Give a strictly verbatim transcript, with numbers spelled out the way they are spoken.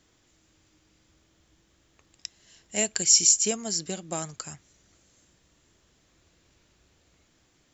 эко система сбербанка